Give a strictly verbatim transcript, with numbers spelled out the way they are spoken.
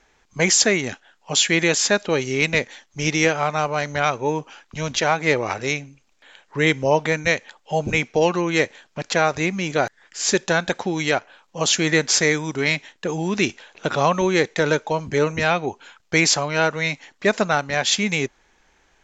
မိတ်ဆက်ရန်ဩစတြေးလျဆက်သွယ်ရေးနဲ့မီဒီယာအာဏာပိုင်များကိုညွှန်ကြားခဲ့ပါတယ်။ Ray Morgan နဲ့ Omnipol တို့ရဲ့မကြာသေးမီကစစ်တမ်းတစ်ခုအရဩစတြေးလျဆယ်ဦးတွင်တဦးသည်၎င်းတို့ရဲ့ Telecom bill များကိုပေးဆောင်ရာတွင်ပြဿနာများရှိနေ